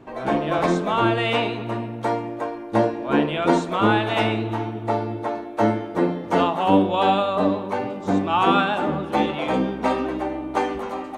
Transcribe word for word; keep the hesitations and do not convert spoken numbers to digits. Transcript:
When you're smiling, when you're smiling, the whole world smiles with you.